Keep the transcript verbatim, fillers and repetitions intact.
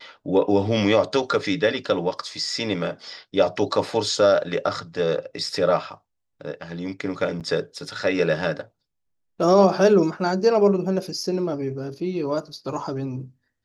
و- وهم يعطوك في ذلك الوقت في السينما، يعطوك فرصة لأخذ استراحة. هل يمكنك أن ت- تتخيل هذا؟ اه حلو، ما احنا عندنا برضو هنا في السينما بيبقى في وقت استراحة بين